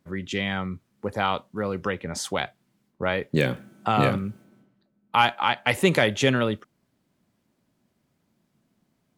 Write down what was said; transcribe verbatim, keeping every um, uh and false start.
every jam without really breaking a sweat. Right. Yeah. Um, yeah. I, I, I think I generally